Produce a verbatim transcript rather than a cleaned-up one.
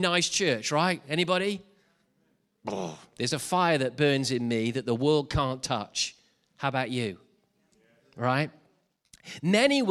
nice church, right? Anybody? Oh, there's a fire that burns in me that the world can't touch. How about you? Right? Many